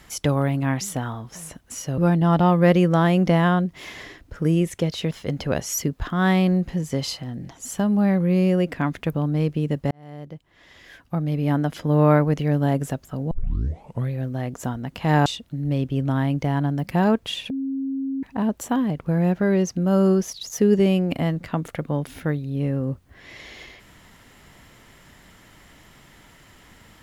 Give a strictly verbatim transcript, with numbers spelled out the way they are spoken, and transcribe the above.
storing ourselves. So if you are not already lying down, please get your into a supine position, somewhere really comfortable, maybe the bed, or maybe on the floor with your legs up the wall, or your legs on the couch, maybe lying down on the couch, outside, wherever is most soothing and comfortable for you.